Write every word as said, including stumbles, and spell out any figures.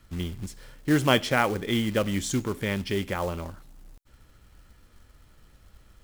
means. Here's my chat with A E W superfan Jake Allenor.